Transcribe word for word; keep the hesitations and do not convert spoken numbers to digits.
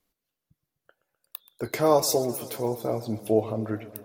The car sold for twelve thousand four hundred.